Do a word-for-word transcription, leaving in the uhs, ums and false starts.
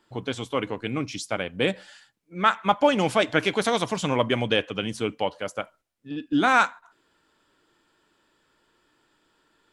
contesto storico che non ci starebbe, ma, ma poi non fai, perché questa cosa forse non l'abbiamo detta dall'inizio del podcast, la